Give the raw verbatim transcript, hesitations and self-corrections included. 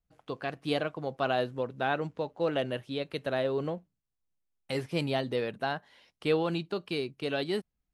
tocar tierra como para desbordar un poco la energía que trae uno. Es genial, de verdad. Qué bonito que, que lo hayas